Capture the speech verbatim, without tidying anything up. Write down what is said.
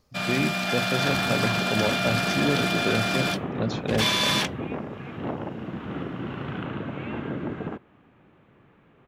Sí, después está como archivo, recuperación, transferencia.